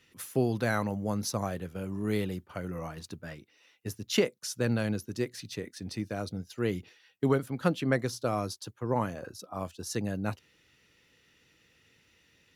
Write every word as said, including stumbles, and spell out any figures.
fall down on one side of a really polarized debate is the Chicks, then known as the Dixie Chicks in two thousand three, who went from country megastars to pariahs after singer Natalie